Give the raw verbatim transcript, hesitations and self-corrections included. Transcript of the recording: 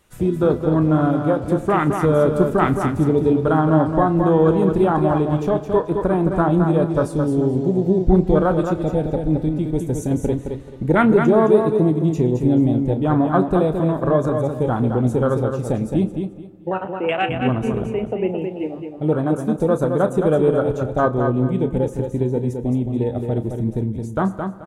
Field con uh, Get to France, uh, to France, il titolo del brano, quando rientriamo alle diciotto e trenta in diretta su w w w punto radio città aperta punto i t. Questo è sempre Grande Giove e, come vi dicevo, finalmente abbiamo al telefono Rosa Zafferani. Buonasera Rosa, ci senti? Buonasera, Buonasera. Mi sento benissimo. Allora, innanzitutto Rosa, grazie per aver accettato l'invito e per esserti resa disponibile a fare questa intervista.